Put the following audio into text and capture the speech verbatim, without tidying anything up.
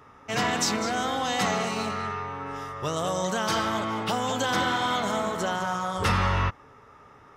That's your own way. Well, hold on, hold on, hold on.